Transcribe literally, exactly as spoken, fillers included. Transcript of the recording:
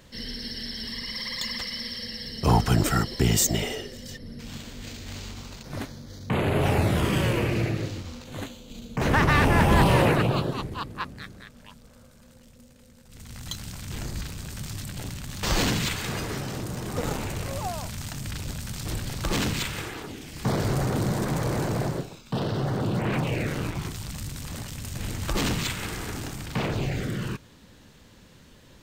Open for business.